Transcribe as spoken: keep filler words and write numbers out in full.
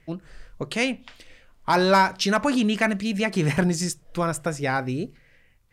οκ. Okay. Αλλά και να πω γινήκαν επί διακυβέρνησης του Αναστασιάδη,